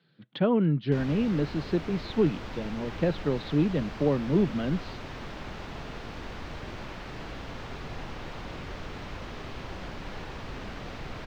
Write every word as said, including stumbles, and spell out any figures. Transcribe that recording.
Tone Journey, Mississippi Suite, an orchestral suite in four movements.